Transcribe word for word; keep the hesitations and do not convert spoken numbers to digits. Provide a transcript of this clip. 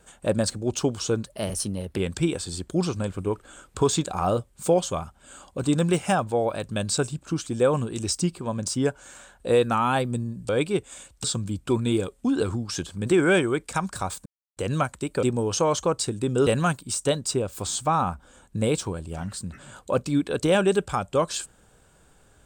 at man skal bruge to procent af sin B N P, altså sit bruttonationalprodukt, på sit eget forsvar. Og det er nemlig her, hvor at man så lige pludselig laver noget elastik, hvor man siger, øh, nej, men det er ikke det, som vi donerer ud af huset, men det øger jo ikke kampkraften i Danmark. Det, gør. Det må jo så også godt til det med Danmark i stand til at forsvare NATO-alliancen. Og det, og det er jo lidt et paradoks.